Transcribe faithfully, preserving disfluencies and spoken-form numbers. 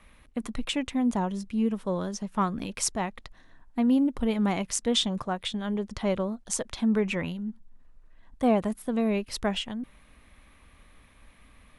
If the picture turns out as beautiful as I fondly expect, I mean to put it in my exhibition collection under the title A September Dream. There, that's the very expression.